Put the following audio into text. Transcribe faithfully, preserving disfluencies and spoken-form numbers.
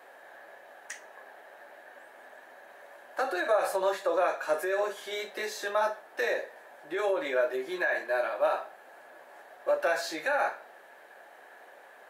例えばその人が風邪をひいてしまって料理ができないならば、私が